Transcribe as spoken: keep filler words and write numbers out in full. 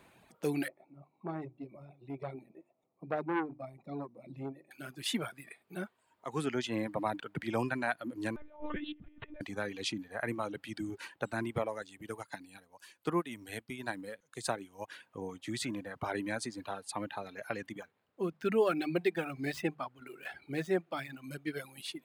သုံးတဲ့နော်မှားရင်ပြင်ပါလေးကားငယ်နဲ့မပါဘူးမပါရင်ကောင်းတော့ပါလေးနဲ့နော်သူရှိပါသေးတယ်နော်အခုဆိုလို့ရှိရင်ဗမာတပြည်လုံးနဲ့အမြန်ဒေသတွေလည်းရှိနေတယ်အဲ့ဒီမှာလည်းပြည်သူတသန်းဒီဘက်လောက်ကရေးပြီးတော့ခံနေရတယ်ပေါ့သူတို့ဒီမဲပေးနိုင်မဲ့ကိစ္စတွေရောဟို ယူ စီ နေတဲ့ဘာတွေများစီစဉ်ထားဆောင်ရွက်ထားတာလဲအဲ့လည်းသိပြတယ်ဟိုသူတို့ကနံပါတ်တစ်ကတော့မဲဆင်းပါဖို့လိုတယ်မဲဆင်းပါရင်တော့မဲပေးပိုင်ခွင့်ရှိတယ်